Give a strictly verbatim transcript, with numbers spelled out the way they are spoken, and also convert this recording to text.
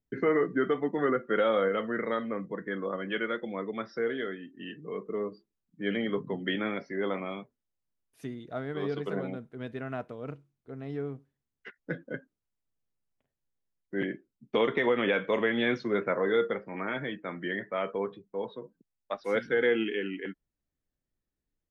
Eso no- yo tampoco me lo esperaba, era muy random porque los Avengers era como algo más serio y, y los otros vienen y los combinan así de la nada, Sí, a mí me todo dio risa cuando súper. empe- metieron a Thor con ellos. Sí. Thor, que bueno, ya Thor venía en su desarrollo de personaje y también estaba todo chistoso. Pasó de ser Sí. el, el, el